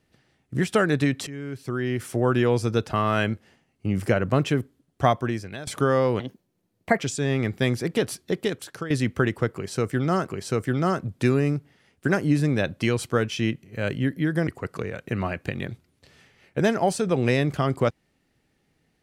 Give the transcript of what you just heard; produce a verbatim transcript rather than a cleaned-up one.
If you're starting to do two, three, four deals at a time, and you've got a bunch of properties in escrow and purchasing and things, it gets it gets crazy pretty quickly. So if you're not so if you're not doing if you're not using that deal spreadsheet, uh, you're you're going to quickly, uh, in my opinion. And then also the land conquest.